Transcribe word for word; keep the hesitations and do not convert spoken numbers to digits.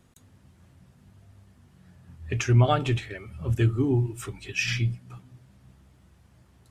It reminded him of the wool from his sheep.